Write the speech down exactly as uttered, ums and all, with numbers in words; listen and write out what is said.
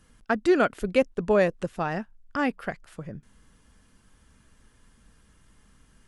I do not forget the boy at the fire. I crack for him.